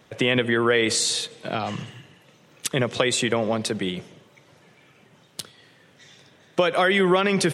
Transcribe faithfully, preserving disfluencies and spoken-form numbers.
at the end of your race um, in a place you don't want to be. But are you running to